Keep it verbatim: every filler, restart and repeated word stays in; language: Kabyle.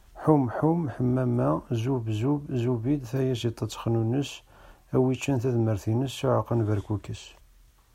Ḥum ḥum ḥemmama, zub zub zubid, tayaziḍt ad texnunes, awi ččan tadmert-ines s uɛeqqa n berkukes.